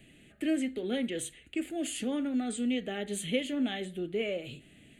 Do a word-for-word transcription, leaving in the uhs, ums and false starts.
Transitolândias que funcionam nas unidades regionais do D R.